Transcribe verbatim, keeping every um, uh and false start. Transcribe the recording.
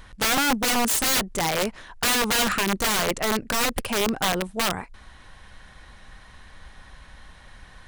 Then one sad day, Earl Rohan died and Guy became Earl of Warwick.